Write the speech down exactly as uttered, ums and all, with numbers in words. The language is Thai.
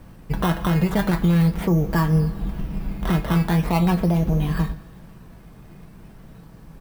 ก่อนก่อนที่จะกลับมาสู่การถ่ายทำการซ้อมการแสดงตรงนี้ค่ะ